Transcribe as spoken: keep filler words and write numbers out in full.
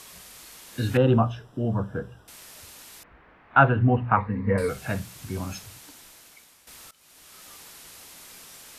is very much overfoot, as is most pattern interior tin, to be honest.